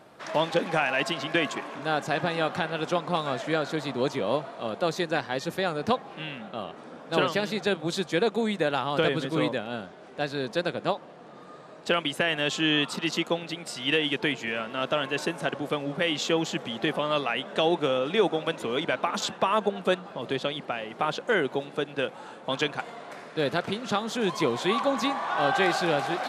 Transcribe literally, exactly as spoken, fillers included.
黄承凯来进行对决。那裁判要看他的状况啊，需要休息多久？呃，到现在还是非常的痛。嗯，呃，那我相信这不是绝对故意的啦，哈，这不是故意的，嗯，但是真的很痛。这场比赛呢是七十七公斤级的一个对决啊，那当然在身材的部分，吴佩修是比对方要来高个六公分左右，一百八十八公分哦，对上一百八十二公分的黄承凯。对他平常是九十一公斤，呃，这一次啊是